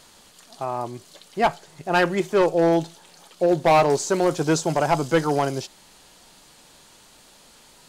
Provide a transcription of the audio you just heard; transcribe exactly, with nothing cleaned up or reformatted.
Um, yeah, and I refill old old bottles similar to this one, but I have a bigger one in the